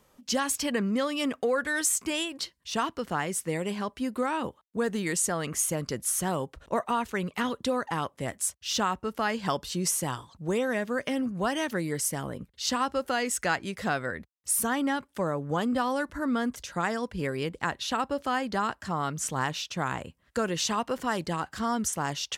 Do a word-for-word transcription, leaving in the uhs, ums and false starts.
Just hit a million orders stage? Shopify's there to help you grow. Whether you're selling scented soap or offering outdoor outfits, Shopify helps you sell. Wherever and whatever you're selling, Shopify's got you covered. Sign up for a one dollar per month trial period at shopify.com slash try. Go to shopify.com slash